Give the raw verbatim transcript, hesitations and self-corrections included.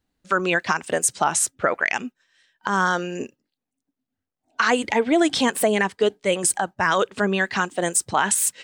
Vermeer Confidence Plus program. Um, I, I really can't say enough good things about Vermeer Confidence Plus.